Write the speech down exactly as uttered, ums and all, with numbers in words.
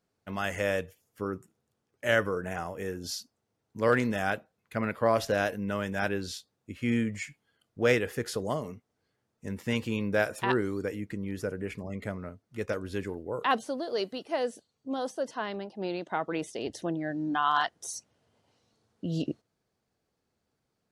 in my head forever now, is learning that, coming across that, and knowing that is a huge way to fix a loan, and thinking that through, that you can use that additional income to get that residual to work. Absolutely. Because most of the time in community property states, when you're not, you,